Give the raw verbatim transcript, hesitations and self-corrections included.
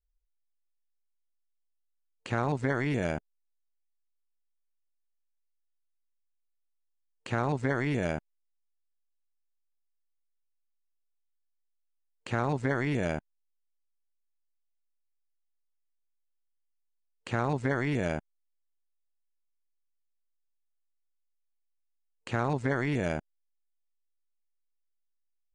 Calvaria, Calvaria, Calvaria, Calvaria, Calvaria.